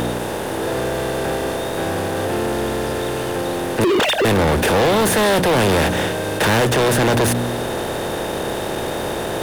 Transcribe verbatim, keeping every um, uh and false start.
でも強制とはいえ会長様と